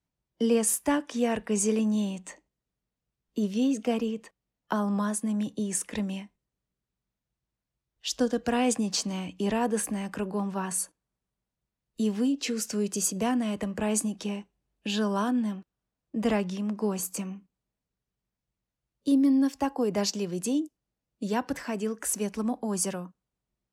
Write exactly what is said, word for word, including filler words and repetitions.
Лес так ярко зеленеет, и весь горит алмазными искрами. Что-то праздничное и радостное кругом вас. И вы чувствуете себя на этом празднике желанным, дорогим гостем. Именно в такой дождливый день я подходил к Светлому озеру,